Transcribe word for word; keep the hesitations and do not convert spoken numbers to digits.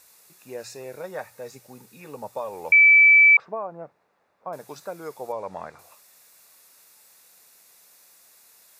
Ja se räjähtäisi kuin ilmapallo. Vaan ja aina kun sitä lyö kovalla mailalla.